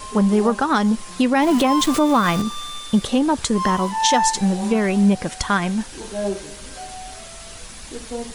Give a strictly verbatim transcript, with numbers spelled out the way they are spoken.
When they were gone, he ran again to the line and came up to the battle just in the very nick of time.